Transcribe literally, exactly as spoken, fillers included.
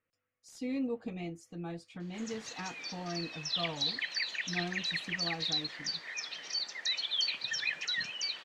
Soon will commence the most tremendous outpouring of gold known to civilization.